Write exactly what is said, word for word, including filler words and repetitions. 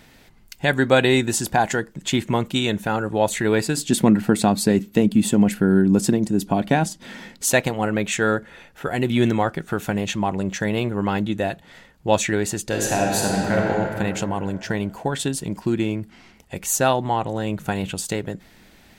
Hey everybody, this is Patrick, the Chief Monkey and founder of Wall Street Oasis. Just wanted to first off say thank you so much for listening to this podcast. Second, wanted to make sure for any of you in the market for financial modeling training, remind you that Wall Street Oasis does have some incredible financial modeling training courses, including Excel modeling, financial statement,